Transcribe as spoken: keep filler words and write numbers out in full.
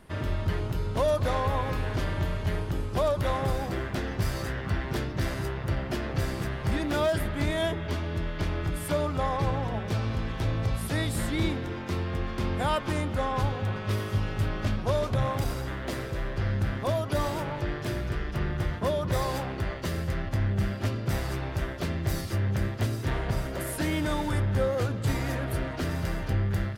Hold on, hold on. You know it's been so long since she have been gone. Hold on, hold on, hold on. I seen her with the gypsy